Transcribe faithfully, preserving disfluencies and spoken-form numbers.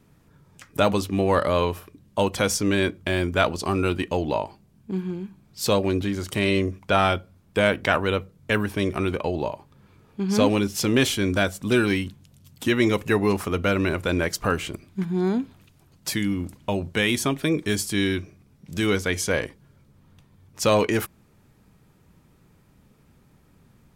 that was more of Old Testament, and that was under the old law. Mm-hmm. So when Jesus came, died, that got rid of everything under the old law. Mm-hmm. So when it's submission, that's literally giving up your will for the betterment of the next person. Mm-hmm. To obey something is to do as they say. So if